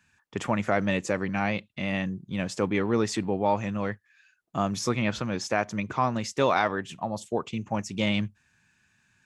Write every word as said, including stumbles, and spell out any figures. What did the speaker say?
to twenty-five minutes every night and, you know, still be a really suitable ball handler. Um, just looking at some of his stats, I mean, Conley still averaged almost fourteen points a game.